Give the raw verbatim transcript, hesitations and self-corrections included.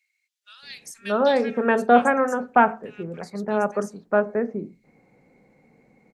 Ay, se me ¿no? Y antojan se me unos antojan pastes. unos pastes, y la gente va por sus pastes y